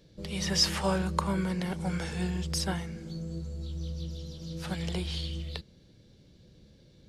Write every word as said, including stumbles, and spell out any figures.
Dieses vollkommene Umhülltsein von Licht